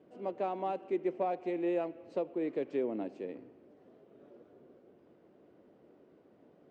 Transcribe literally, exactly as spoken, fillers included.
मकामात के दिफा के लिए हम सबको इकट्ठे होना चाहिए।